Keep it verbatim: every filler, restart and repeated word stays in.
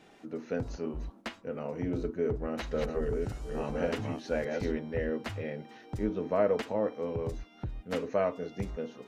defensive. You know, he was a good run stuffer. Um, had a few sacks here and there, and he was a vital part of, you know, the Falcons' defense for